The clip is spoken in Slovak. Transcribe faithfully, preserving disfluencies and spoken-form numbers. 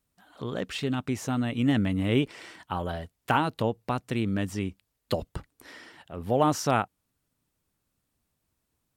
lepšie napísané, iné menej, ale táto patrí medzi top. Volá sa